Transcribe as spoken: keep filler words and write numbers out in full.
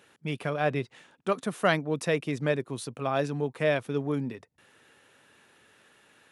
Miko added, Doctor Frank will take his medical supplies and will care for the wounded.